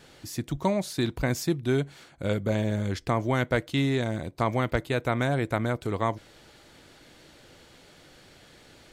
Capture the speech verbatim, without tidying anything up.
C'est tout con, c'est le principe de euh, ben je t'envoie un paquet, un, t'envoie un paquet à ta mère et ta mère te le renvoie.